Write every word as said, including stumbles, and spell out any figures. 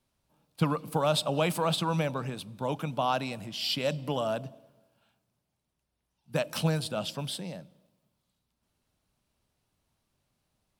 to, for us, a way for us to remember his broken body and his shed blood that cleansed us from sin.